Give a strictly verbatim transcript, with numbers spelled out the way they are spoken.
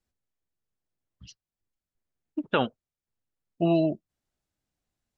Então, o,